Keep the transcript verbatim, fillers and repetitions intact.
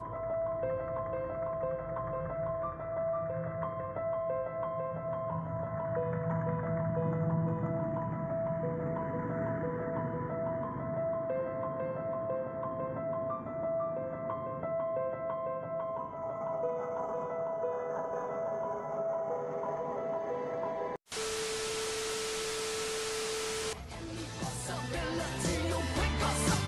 Possibility, you pick us up.